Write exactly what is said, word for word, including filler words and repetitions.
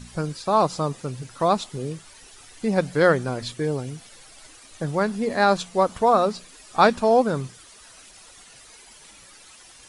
and saw something had crossed me, he had very nice feelings, and when he asked what 'twas, I told him.